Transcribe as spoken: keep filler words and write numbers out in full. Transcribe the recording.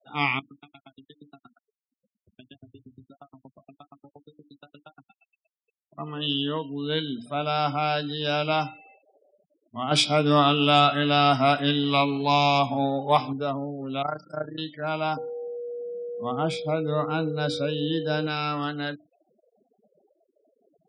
ومن يضلل فلا هادي له وأشهد أن لا إله إلا الله وحده لا شريك له وأشهد أن سيدنا ونبينا